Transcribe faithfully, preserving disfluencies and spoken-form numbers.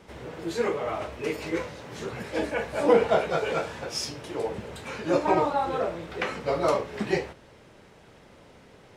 後ろから熱気が。蜃気楼みたいな。いや、だから見て。だから、ね。